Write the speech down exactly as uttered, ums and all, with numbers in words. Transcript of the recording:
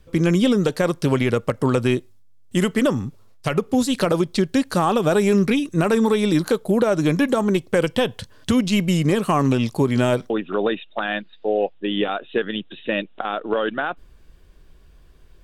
பின்னணியில் இந்த கருத்து வெளியிடப்பட்டுள்ளது. இருப்பினும் தடுப்பூசி கடவுச்சீட்டு கால வரையின்றி நடைமுறையில் இருக்கக்கூடாது என்று டொமினிக் பெர்டட் டூ ஜி பி நேர்காணலில் கூறினார். We've released plans for the uh, seventy percent uh, roadmap.